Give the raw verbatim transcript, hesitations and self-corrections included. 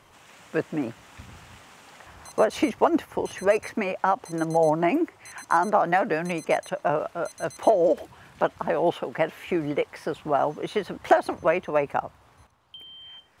with me. Well, she's wonderful. She wakes me up in the morning, and I not only get a, a, a paw, but I also get a few licks as well, which is a pleasant way to wake up.